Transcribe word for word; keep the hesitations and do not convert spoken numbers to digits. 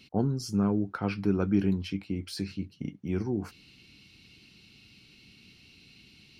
On znał każdy labiryncik jej psychiki i rów